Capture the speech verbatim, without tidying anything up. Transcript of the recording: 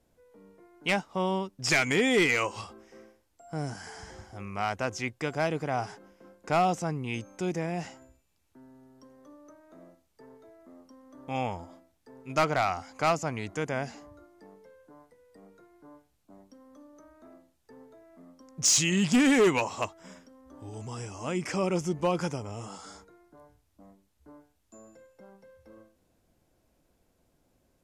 やっほーじゃねえよ。はあ、また実家帰るから母さんに言っといて。うん。だから母さんに言っといて。ちげえわ。お前相変わらずバカだな。